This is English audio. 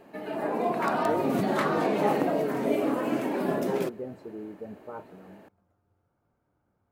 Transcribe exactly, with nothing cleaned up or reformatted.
Density than platinum.